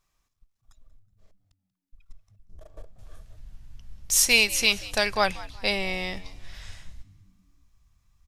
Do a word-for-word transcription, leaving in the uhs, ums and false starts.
Sí, sí, tal cual. Eh,